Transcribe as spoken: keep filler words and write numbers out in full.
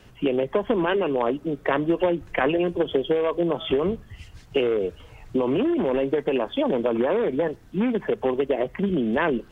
Si en esta semana no hay un cambio radical en el proceso de vacunación, eh, lo mínimo, la interpelación, en realidad deberían irse porque ya es criminal